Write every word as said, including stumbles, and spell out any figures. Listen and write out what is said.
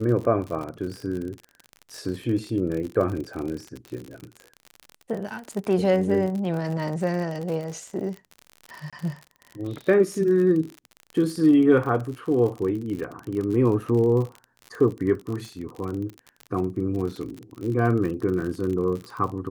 没有办法就是持续性的一段很长的时间这样子。是的，这的确是你们男生的劣势。嗯，但是就是一个还不错的回忆啦，也没有说特别不喜欢当兵或什么，应该每个男生都差不多